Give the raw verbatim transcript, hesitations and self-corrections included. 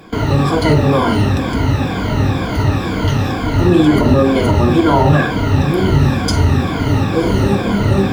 เข้าใจมึงหน่อยก็มีอยู่กับมึงเนี่ยสองคนพี่น้องอ่ะ